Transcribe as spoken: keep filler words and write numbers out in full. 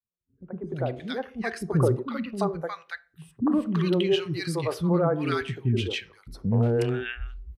Takie pytanie. Takie pytanie. Jak, jak spać spokojnie, co by pan tak w krótkich żołnierskich słowach poradził przedsiębiorcom?